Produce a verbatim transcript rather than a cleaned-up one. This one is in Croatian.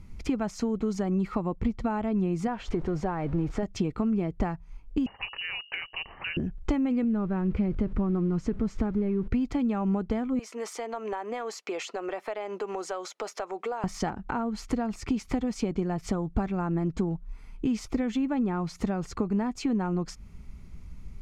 htjeva sudu za njihovo pritvaranje i zaštitu zajednica tijekom ljeta. I temeljem nove ankete ponovno se postavljaju pitanja o modelu iznesenom na neuspješnom referendumu za uspostavu glasa australskih starosjedilaca u parlamentu. Istraživanja Australskog nacionalnog